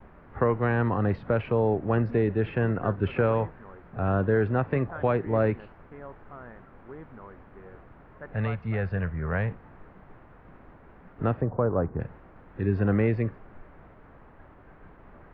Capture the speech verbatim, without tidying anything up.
program on a special Wednesday edition of the show. Uh, there's nothing quite like an Nate Diaz interview, right? Nothing quite like it. It is an amazing